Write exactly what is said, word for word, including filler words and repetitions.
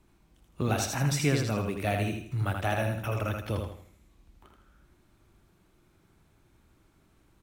Les ànsies del vicari mataren el rector.